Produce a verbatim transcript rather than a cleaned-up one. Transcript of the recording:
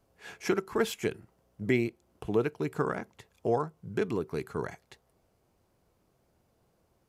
Should a Christian be politically correct or biblically correct?